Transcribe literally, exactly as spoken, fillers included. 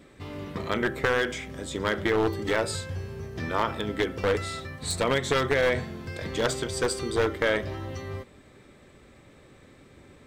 Undercarriage, as you might be able to guess, not in a good place. Stomach's okay, digestive system's okay.